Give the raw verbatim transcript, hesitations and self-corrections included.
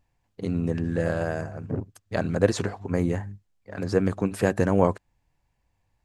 ان ال يعني المدارس الحكوميه يعني زي ما يكون فيها تنوع